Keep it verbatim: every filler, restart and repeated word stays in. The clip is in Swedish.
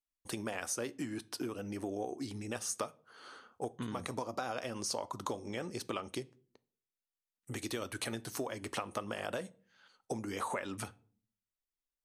någonting med sig ut ur en nivå och in i nästa. Och mm. man kan bara bära en sak åt gången i Spelunky. Vilket gör att du kan inte få äggplantan med dig om du är själv.